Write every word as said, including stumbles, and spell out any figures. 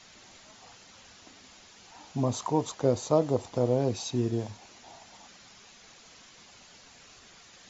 московская сага вторая серия